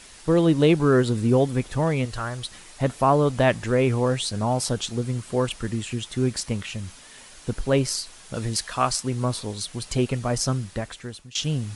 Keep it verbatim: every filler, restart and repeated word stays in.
Burly laborers of the old Victorian times had followed that dray horse and all such living force producers to extinction. The place of his costly muscles was taken by some dexterous machine.